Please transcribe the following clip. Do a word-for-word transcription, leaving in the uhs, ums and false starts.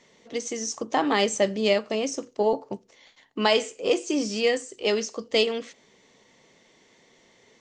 Preciso escutar mais, sabia? Eu conheço pouco, mas esses dias eu escutei um